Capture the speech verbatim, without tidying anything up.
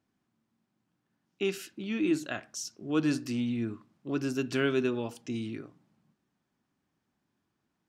If u is x, what is du? What is the derivative of du?